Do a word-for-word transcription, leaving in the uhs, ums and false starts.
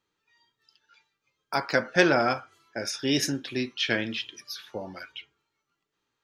A cappella has recently changed its format.